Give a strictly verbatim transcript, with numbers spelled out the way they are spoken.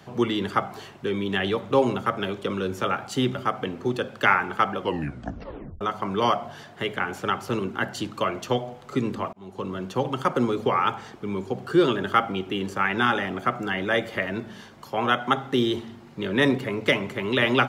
บุรีนะครับโดยมีนายกด้งนะครับนายกจำเริญสละชีพนะครับเป็นผู้จัดการนะครับแล้วก็มีละคำรอดให้การสนับสนุนอัดฉีดก่อนชกขึ้นถอดมงคลวันชกนะครับเป็นมวยขวาเป็นมวยครบเครื่องเลยนะครับมีตีนซ้ายหน้าแรงนะครับในไล่แขนของรัดมัดตีเหนียวแน่นแข็งแกร่งแข็งแรงหลัก